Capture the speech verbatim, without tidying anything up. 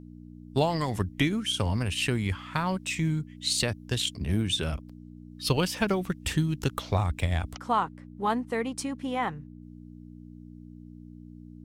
Long overdue, so I'm going to show you how to set the snooze up. So let's head over to the clock app. Clock, one thirty-two p m